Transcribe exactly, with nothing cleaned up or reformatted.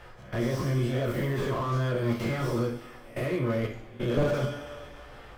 I guess maybe he got a fingertip on that and he canceled it. Anyway, he let them